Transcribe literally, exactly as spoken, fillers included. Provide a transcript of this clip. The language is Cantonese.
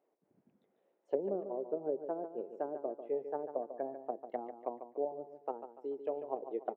請問我想去沙田沙角邨沙角街佛教佛光法師中學要搭